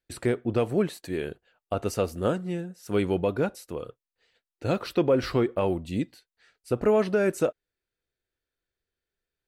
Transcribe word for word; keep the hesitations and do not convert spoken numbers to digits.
удовольствие от осознания своего богатства. Так что большой аудит сопровождается